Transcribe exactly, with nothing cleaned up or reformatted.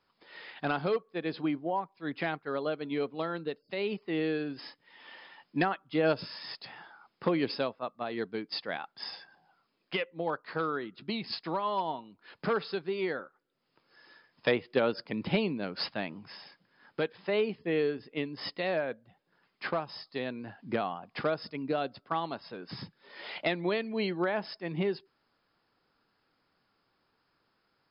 And I hope that as we walk through chapter eleven, you have learned that faith is not just pull yourself up by your bootstraps, get more courage, be strong, persevere. Faith does contain those things. But faith is instead trust in God, trust in God's promises. And when we rest in His